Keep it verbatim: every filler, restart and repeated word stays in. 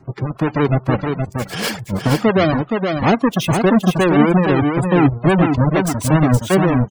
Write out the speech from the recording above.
Potrebno, potrebno. Tako da, ako ćeš iskoristiti to vrijeme i postaviti bolji kontakt sa samim sobom,